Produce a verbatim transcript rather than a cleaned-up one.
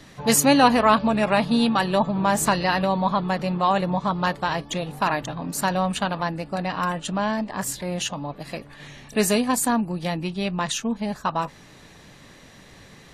بسم الله الرحمن الرحیم. اللهم صل علی محمد و آل محمد و عجل فرجهم. سلام شنوندگان ارجمند، عصر شما بخیر. رضایی هستم، گوینده مشروح خبر